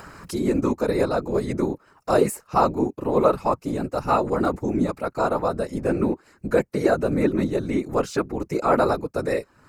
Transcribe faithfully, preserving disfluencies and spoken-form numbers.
ಹಾಕಿ ಎಂದು ಕರೆಯಲಾಗುವ ಇದು ಐಸ್ ಹಾಗೂ ರೋಲರ್ ಹಾಕಿಯಂತಹ ಒಣಭೂಮಿಯ ಪ್ರಕಾರವಾದ ಇದನ್ನು ಗಟ್ಟಿಯಾದ ಮೇಲ್ಮೈಯಲ್ಲಿ ವರ್ಷಪೂರ್ತಿ ಆಡಲಾಗುತ್ತದೆ.